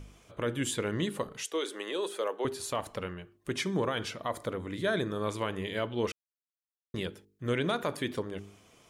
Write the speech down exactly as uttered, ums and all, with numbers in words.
Продюсера «Мифа», что изменилось в работе с авторами? Почему раньше авторы влияли на название и обложки? Нет. Но Ренат ответил мне,